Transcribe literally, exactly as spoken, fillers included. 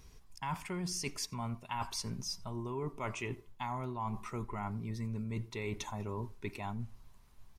After a six-month absence, a lower-budget, hour-long program using the midday title began.